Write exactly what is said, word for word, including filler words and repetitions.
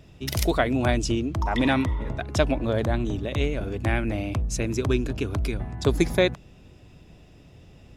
Quốc khánh mùng hai tháng chín, tám mươi năm. Hiện tại chắc mọi người đang nghỉ lễ ở Việt Nam nè, xem diễu binh các kiểu các kiểu, trông thích phết.